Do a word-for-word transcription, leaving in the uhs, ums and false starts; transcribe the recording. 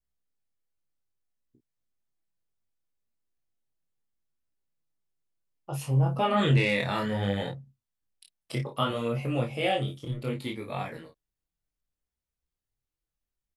あ、背中なんで、あの、結構、あの、へもう部屋に筋トレ器具があるの。